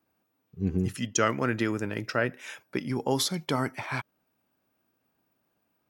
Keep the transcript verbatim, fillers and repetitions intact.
mm-hmm. if you don't want to deal with an egg trade, but you also don't have